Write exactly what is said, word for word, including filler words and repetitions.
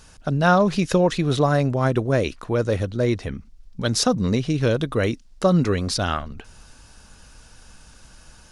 and now he thought he was lying wide awake where they had laid him, when suddenly he heard a great thundering sound.